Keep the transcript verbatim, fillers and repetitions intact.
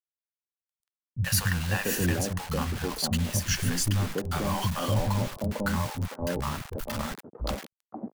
Er soll ein Live-Fernsehprogramm aus chinesischen Festland, aber auch Hongkong, Macau und Taiwan übertragen.